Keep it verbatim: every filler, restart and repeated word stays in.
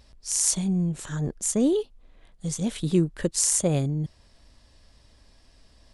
Sin, Fancy, as if you could sin.